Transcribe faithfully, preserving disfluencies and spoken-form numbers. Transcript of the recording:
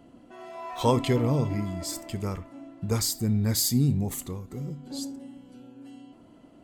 خاک راهی است که در دست نسیم افتاده است.